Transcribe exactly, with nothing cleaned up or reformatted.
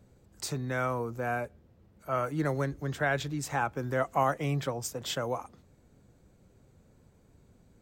to know that, uh, you know, when, when tragedies happen, there are angels that show up.